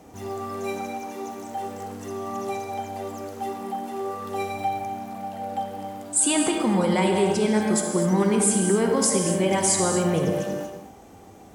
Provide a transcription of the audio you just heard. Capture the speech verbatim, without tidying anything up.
Siente como el aire llena tus pulmones y luego se libera suavemente.